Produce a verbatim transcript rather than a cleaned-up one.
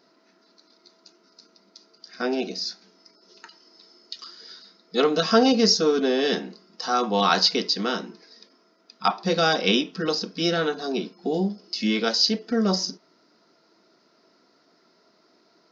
항해 개수. 여러분들 항해 개수는 다 뭐 아시겠지만 앞에가 A 플러스 B라는 항이 있고 뒤에가 C 플러스